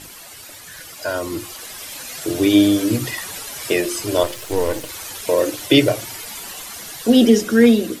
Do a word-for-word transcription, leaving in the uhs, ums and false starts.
Um, weed is not good for the people. Weed is green.